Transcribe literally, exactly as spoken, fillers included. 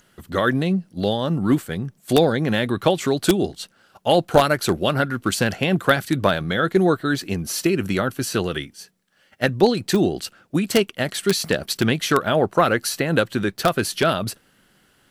of gardening, lawn, roofing, flooring, and agricultural tools. All products are one hundred percent handcrafted by American workers in state-of-the-art facilities. At Bully Tools, we take extra steps to make sure our products stand up to the toughest jobs